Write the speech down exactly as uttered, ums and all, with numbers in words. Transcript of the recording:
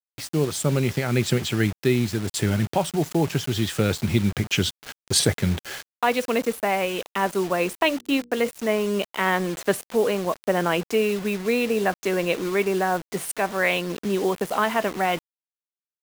Restore the summon, you think, I need something to read. These are the two. And Impossible Fortress was his first and Hidden Pictures the second. I just wanted to say, as always, thank you for listening and for supporting what Phil and I do. We really love doing it. We really love discovering new authors I hadn't read